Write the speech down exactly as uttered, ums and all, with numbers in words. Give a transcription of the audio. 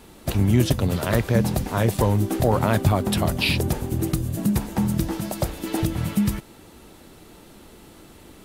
Music on an iPad, iPhone, or iPod Touch.